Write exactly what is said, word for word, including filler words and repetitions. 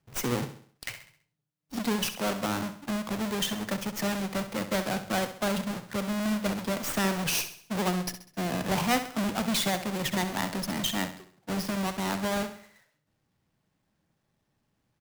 Időskorban, amikor idősödik a cica, említettél például a pajzsmirigy problémát, de ugye számos gond lehet, ami a viselkedés megváltozását hozza magával.